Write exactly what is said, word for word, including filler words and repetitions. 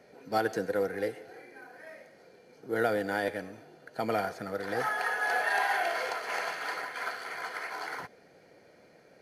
பாலச்சந்தர் அவர்களே, விழாவின் நாயகன் கமலஹாசன் அவர்களே,